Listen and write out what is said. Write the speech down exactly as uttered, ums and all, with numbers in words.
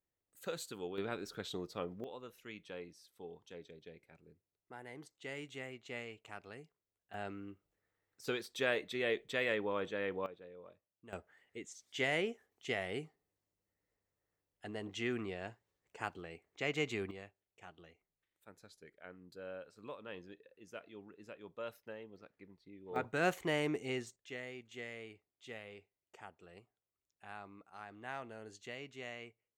first of all, we've had this question all the time. What are the three J's for J J J Cadlin? My name's J J J Cadley. Um, so it's J G A J A Y J A Y J A Y. No, it's J J and then Junior Cadley. J J Junior Cadley. Fantastic, and uh, it's a lot of names. Is that your is that your birth name? Was that given to you? Or? My birth name is J J J Cadley. Um, I'm now known as J J